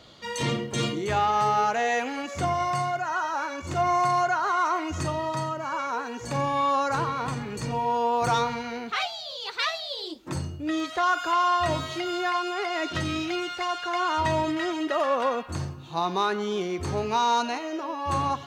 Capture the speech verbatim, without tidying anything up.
야랭 소란 소란 소란 소란 소란 하이 하이 미타카오 기양에 기타카오 문도 하마니 공안에 너